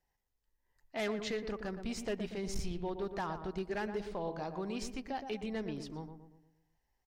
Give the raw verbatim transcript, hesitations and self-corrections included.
È un centrocampista difensivo dotato di grande foga agonistica e dinamismo.